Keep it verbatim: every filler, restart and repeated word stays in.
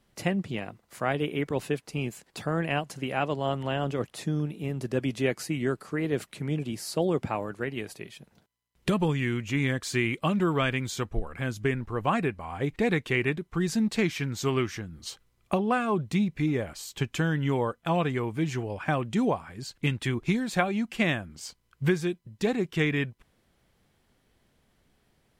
ten p.m., Friday, April fifteenth. Turn out to the Avalon Lounge or tune in to W G X C, your creative community solar-powered radio station. W G X C underwriting support has been provided by Dedicated Presentation Solutions. Allow D P S to turn your audio-visual how-do-Is into here's how you cans. Visit Dedicated